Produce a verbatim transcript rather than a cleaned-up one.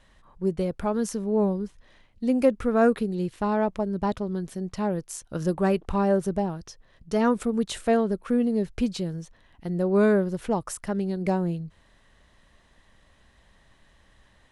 with their promise of warmth, lingered provokingly far up on the battlements and turrets of the great piles about, down from which fell the crooning of pigeons and the whir of the flocks coming and going.